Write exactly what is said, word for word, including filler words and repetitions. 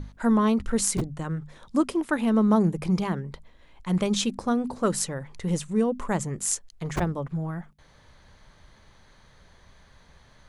Her mind pursued them, looking for him among the condemned, and then she clung closer to his real presence and trembled more.